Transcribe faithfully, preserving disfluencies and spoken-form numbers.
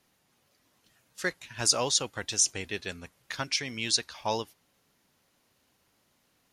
Frick has also participated in the Country Music Hall of Fame.